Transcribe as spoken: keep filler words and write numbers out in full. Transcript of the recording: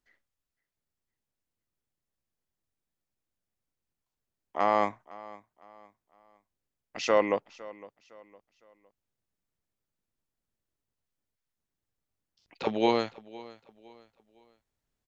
اه ما شاء الله ما شاء الله ما شاء الله ما شاء الله. طب و طب و طب و طب و